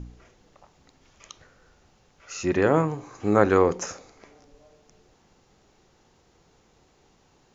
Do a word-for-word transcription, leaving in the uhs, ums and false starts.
сериал налет